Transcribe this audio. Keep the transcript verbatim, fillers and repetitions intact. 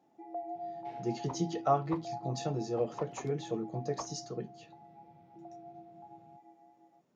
Des critiques arguent qu'il contient des erreurs factuelles sur le contexte historique.